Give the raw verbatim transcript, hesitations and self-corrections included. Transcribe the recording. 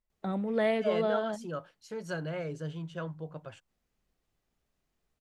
Amo É, não, Legolas. assim, ó, Senhor dos Anéis, a gente é um pouco apaixonado.